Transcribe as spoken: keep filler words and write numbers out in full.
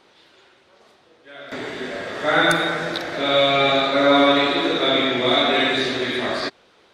Kan relawan itu terbagi dua, ada yang disuntik vaksin.